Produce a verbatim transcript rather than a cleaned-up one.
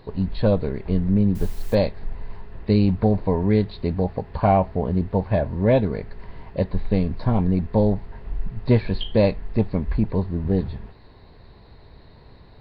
each other in many respects. They both are rich, they both are powerful, and they both have rhetoric at the same time, and they both disrespect different people's religions.